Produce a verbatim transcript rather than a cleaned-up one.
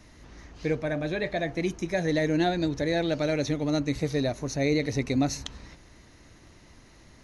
Pero para mayores características de la aeronave me gustaría darle la palabra al señor comandante en jefe de la Fuerza Aérea, que es el que más